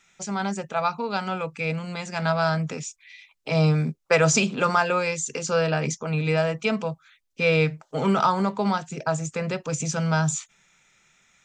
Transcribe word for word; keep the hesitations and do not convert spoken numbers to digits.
semanas de trabajo gano lo que en un mes ganaba antes. Em, pero sí, lo malo es eso de la disponibilidad de tiempo, que uno- a uno como asi- asistente pues sí son más.